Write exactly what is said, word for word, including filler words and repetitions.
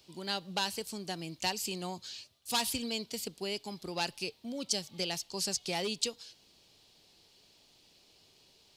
ninguna base fundamental, sino fácilmente se puede comprobar que muchas de las cosas que ha dicho